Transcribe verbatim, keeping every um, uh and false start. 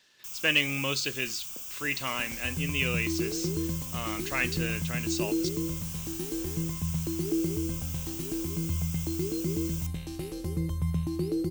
spending most of his free time and in the Oasis, um, trying to trying to solve this.